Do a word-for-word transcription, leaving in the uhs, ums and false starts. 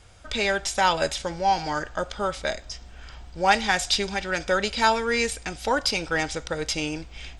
Prepared salads from Walmart are perfect. One has two hundred thirty calories and fourteen grams of protein,